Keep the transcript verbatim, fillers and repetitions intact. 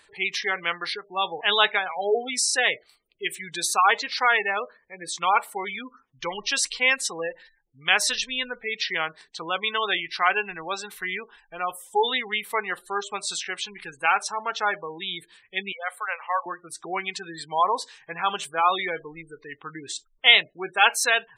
Patreon membership level. And like I always say, if you decide to try it out and it's not for you, don't just cancel it. Message me in the Patreon to let me know that you tried it and it wasn't for you, and I'll fully refund your first month subscription, because that's how much I believe in the effort and hard work that's going into these models and how much value I believe that they produce. And with that said,